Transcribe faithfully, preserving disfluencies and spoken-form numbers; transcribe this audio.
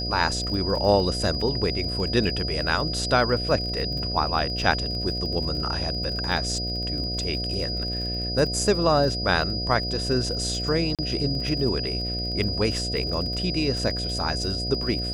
At last we were all assembled, waiting for dinner to be announced. I reflected, while I chatted with the woman I had been asked to take in, that civilized man practices strange ingenuity in wasting on tedious exercises the brief